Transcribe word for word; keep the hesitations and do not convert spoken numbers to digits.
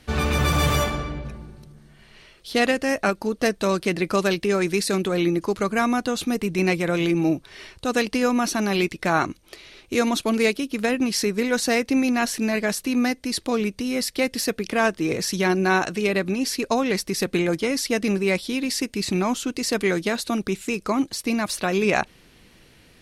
Χαίρετε, ακούτε το κεντρικό δελτίο ειδήσεων του ελληνικού προγράμματος με την Τίνα Γερολίμου. Το δελτίο μας αναλυτικά. Η Ομοσπονδιακή Κυβέρνηση δήλωσε έτοιμη να συνεργαστεί με τις πολιτείες και τις επικράτειες για να διερευνήσει όλες τις επιλογές για την διαχείριση της νόσου της ευλογιάς των πυθίκων στην Αυστραλία.